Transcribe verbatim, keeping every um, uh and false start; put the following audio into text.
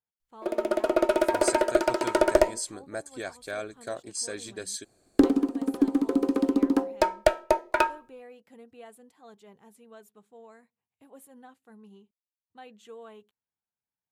Un certain autoritarisme matriarcal quand il s'agit d'assurer couldn't be as intelligent as he was before. It was enough for me. My joy